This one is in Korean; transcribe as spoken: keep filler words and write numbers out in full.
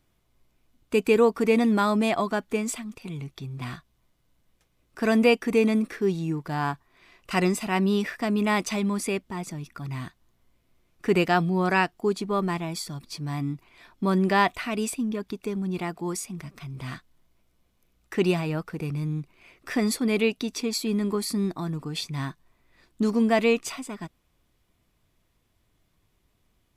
때때로 그대는 마음에 억압된 상태를 느낀다. 그런데 그대는 그 이유가 다른 사람이 흑암이나 잘못에 빠져 있거나 그대가 무어라 꼬집어 말할 수 없지만 뭔가 탈이 생겼기 때문이라고 생각한다. 그리하여 그대는 큰 손해를 끼칠 수 있는 곳은 어느 곳이나 누군가를 찾아갔다.